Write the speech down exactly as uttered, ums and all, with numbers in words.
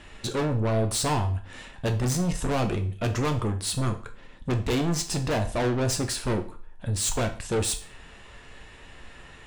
his own wild song, a dizzy throbbing, a drunkard smoke, that dazed to death all Wessex folk, and swept their